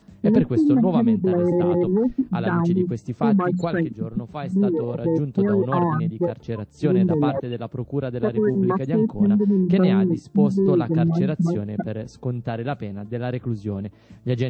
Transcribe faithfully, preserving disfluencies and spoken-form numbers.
e per questo nuovamente arrestato. Alla luce di questi fatti, qualche giorno fa è stato raggiunto da un ordine di carcerazione da parte della Procura della Repubblica di Ancona, che ne ha disposto la carcerazione per scontare la pena della reclusione. Gli agenti